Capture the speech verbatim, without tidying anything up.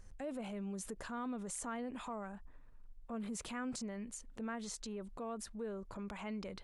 Over him was the calm of a silent horror, on whose countenance the majesty of God's will comprehended.